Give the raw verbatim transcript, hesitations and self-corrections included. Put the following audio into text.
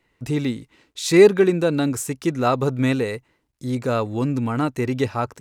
ಧಿಲಿ ಶೇರ್ಗಳಿಂದ ನಂಗ್ ಸಿಕ್ಕಿದ್ ಲಾಭದ್ಮೇಲೆ ಈಗ ಒಂದ್ ಮಣ ತೆರಿಗೆ ಹಾಕ್ತ್